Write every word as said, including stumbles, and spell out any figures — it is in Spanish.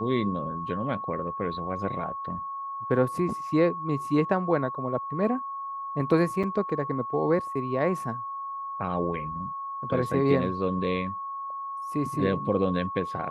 Uy, no, yo no me acuerdo, pero eso fue hace rato. Pero sí, sí, sí es, mi- si es tan buena como la primera, entonces siento que la que me puedo ver sería esa. Ah, bueno. Me Entonces parece ahí bien. tienes donde, Sí, de- sí. por dónde empezar.